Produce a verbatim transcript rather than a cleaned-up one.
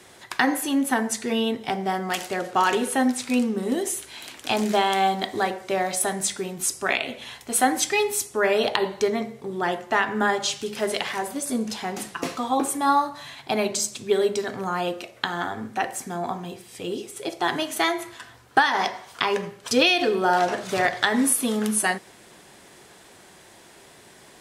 Unseen sunscreen, and then like their body sunscreen mousse, and then like their sunscreen spray. The sunscreen spray I didn't like that much because it has this intense alcohol smell, and I just really didn't like um, that smell on my face, if that makes sense. But I did love their Unseen Sun.